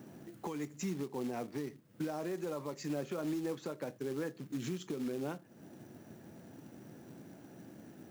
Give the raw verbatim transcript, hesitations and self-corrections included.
collective qu'on avait, l'arrêt de la vaccination en mille neuf cent quatre-vingt jusqu'à maintenant,